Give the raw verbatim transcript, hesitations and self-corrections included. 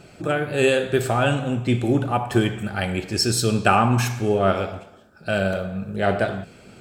befallen und die Brut abtöten eigentlich. Das ist so ein Darmspor. Ähm, ja, da,